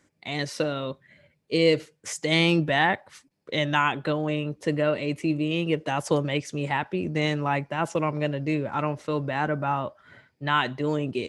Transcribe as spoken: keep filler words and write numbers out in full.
And so if staying back and not going to go ATVing, if that's what makes me happy, then like that's what I'm gonna do. I don't feel bad about not doing it.